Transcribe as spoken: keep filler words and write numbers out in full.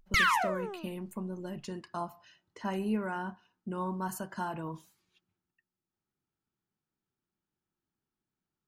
for the story came from the legend of Taira no Masakado.